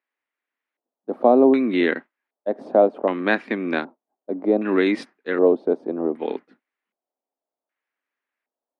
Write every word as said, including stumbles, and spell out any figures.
The following year, exiles from Methymna again raised Eroses in revolt.